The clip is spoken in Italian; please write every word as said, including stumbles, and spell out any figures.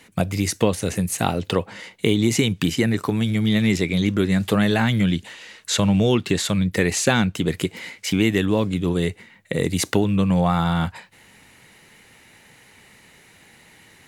ma di risposta senz'altro, e gli esempi sia nel Convegno Milanese che nel libro di Antonella Agnoli sono molti e sono interessanti, perché si vede luoghi dove eh, rispondono a